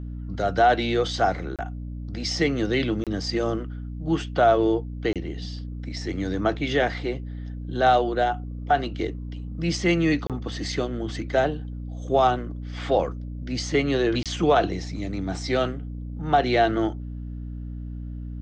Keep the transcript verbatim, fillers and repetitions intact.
da Dario Sarla. Diseño de iluminación, Gustavo Pérez. Diseño de maquillaje, Laura Panichetti. Diseño y composición musical, Juan Ford. Diseño de visuales y animación, Mariano